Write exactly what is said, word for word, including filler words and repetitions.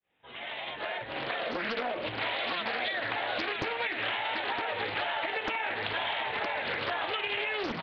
Bring it up. Give it to me. In the back. Look at you.